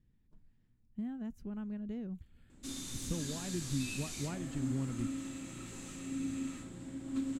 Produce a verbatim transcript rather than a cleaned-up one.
Yeah, that's what I'm going to do. So why did you why, why did you want to be